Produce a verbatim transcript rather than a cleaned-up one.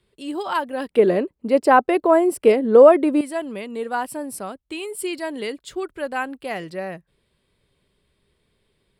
इहो आग्रह कयलनि जे चापेकोएंसकेँ लोअर डिवीजनमे निर्वासनसँ तीन सीजन लेल छूट प्रदान कयल जाय।